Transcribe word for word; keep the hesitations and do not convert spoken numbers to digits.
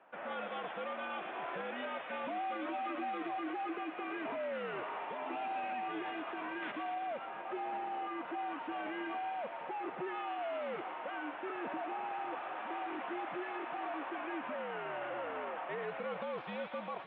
El Barcelona sería campeón. ¡Gol del Tenerife! ¡Gol del Tenerife! ¡Gol conseguido por Pierre! El tres a dos marcó Pierre para el Tenerife. El tres dos y esto